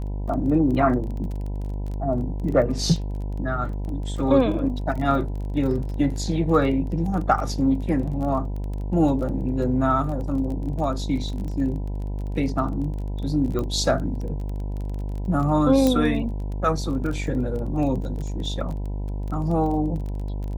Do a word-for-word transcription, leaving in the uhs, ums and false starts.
嗯跟你一样的嗯聚在一起，那你说如果你想要有有机会跟他打成一片的话，墨尔本人啊，还有他们的文化气息是非常就是友善的。然后所以当时我就选了墨尔本的学校，然后